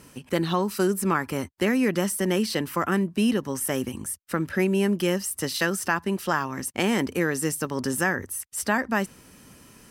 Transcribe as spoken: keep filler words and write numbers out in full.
than Whole Foods Market. They're your destination for unbeatable savings, from premium gifts to show-stopping flowers and irresistible desserts. Start by